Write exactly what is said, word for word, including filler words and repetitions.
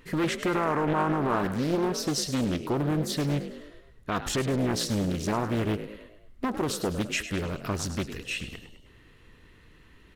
Veškerá románová díla se svými konvencemi a předem jasnými závěry naprosto vyčpěle a zbytečně.